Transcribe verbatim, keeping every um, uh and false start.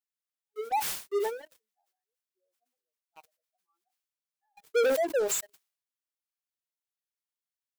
ദോഷം